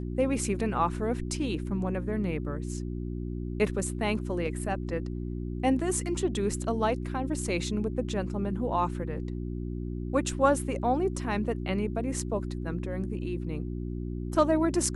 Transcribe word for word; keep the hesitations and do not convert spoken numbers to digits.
they received an offer of tea from one of their neighbors. It was thankfully accepted, and this introduced a light conversation with the gentleman who offered it, which was the only time that anybody spoke to them during the evening, till they were discouraged